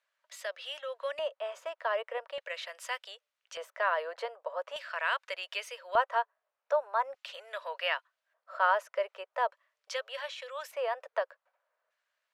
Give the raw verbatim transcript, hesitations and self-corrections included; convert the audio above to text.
सभी लोगों ने ऐसे कार्यक्रम की प्रशंसा की जिसका आयोजन बहुत ही खराब तरीके से हुआ था, तो मन खिन्न हो गया, खास करके तब जब यह शुरू से अंत तक